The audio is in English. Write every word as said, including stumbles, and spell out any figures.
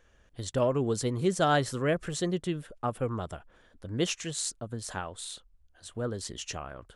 His daughter was in his eyes the representative of her mother, the mistress of his house as well as his child.